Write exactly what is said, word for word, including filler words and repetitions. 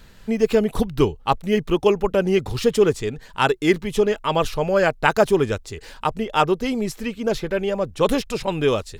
দেখে আমি ক্ষুব্ধ। আপনি এই প্রকল্পটা নিয়ে ঘষে চলেছেন আর এর পিছনে আমার সময় আর টাকা চলে যাচ্ছে। আপনি আদতেই মিস্ত্রি কিনা সেটা নিয়ে আমার যথেষ্ট সন্দেহ আছে।